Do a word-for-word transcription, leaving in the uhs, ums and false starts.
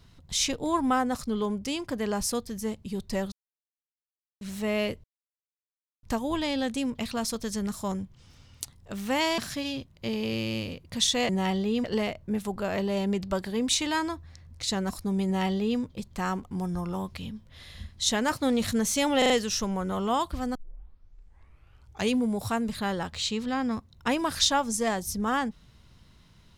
שיעור מה אנחנו לומדים כדי לעשות את זה יותר. ותראו לילדים איך לעשות את זה נכון. והכי אה, קשה מנהלים למבוג... למתבגרים שלנו, כשאנחנו מנהלים איתם מונולוגים. שאנחנו נכנסים לאיזשהו מונולוג, ואנחנו... האם הוא מוכן בכלל להקשיב לנו? האם עכשיו זה הזמן?